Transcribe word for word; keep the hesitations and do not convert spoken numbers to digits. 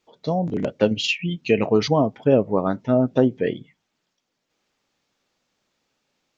Sortant de la Tamsui qu'elle rejoint après avoir atteint Taipei.